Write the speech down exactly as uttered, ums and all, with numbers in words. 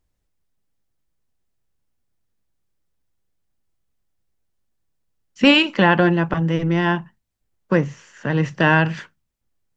Sí, claro, en la pandemia, pues al estar